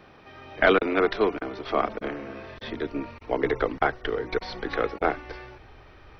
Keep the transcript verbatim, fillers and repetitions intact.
Ellen never told me I was a father. She didn't want me to come back to her just because of that.